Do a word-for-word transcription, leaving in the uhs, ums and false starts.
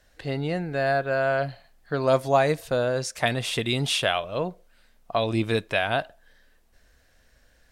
opinion that uh, her love life uh, is kind of shitty and shallow. I'll leave it at that.